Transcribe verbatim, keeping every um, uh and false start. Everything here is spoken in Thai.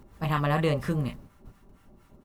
ไปทำมาแล้วเดือนครึ่งเนี่ย